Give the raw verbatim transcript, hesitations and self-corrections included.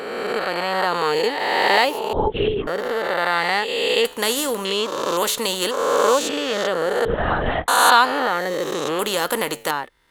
பதினைந்தாம் ஆண்டில் லைஃப் மருத்துவரான ஏக் நயி உம்மீத் ரோஷ்னியில் ரோஷ்னி என்ற மருத்துவராக சாஹில் ஆனந்துக்கு ஜோடியாக நடித்தார்.